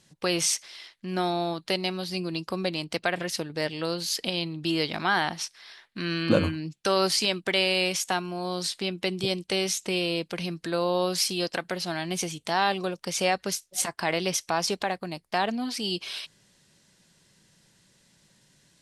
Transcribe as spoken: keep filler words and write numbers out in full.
pues no tenemos ningún inconveniente para resolverlos en videollamadas. Claro. Mm, todos siempre estamos bien pendientes de, por ejemplo, si otra persona necesita algo, lo que sea, pues sacar el espacio para conectarnos